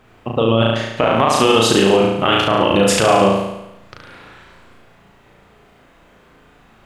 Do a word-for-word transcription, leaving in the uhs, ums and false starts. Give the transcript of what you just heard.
dabei. Was würdest du dir holen an Klamotten jetzt gerade?